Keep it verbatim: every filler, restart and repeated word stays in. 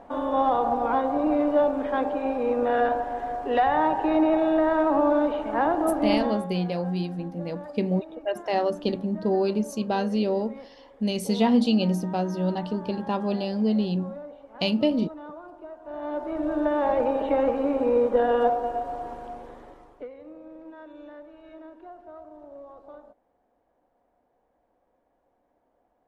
الله عزيزا حكيما لكن الله يشهد As telas dele ao vivo, entendeu? Porque muitas das telas que ele pintou, ele se baseou nesse jardim, ele se baseou naquilo que ele estava olhando ali. É imperdível. وكفى بالله شهيدا إن الذين كفروا وصدوا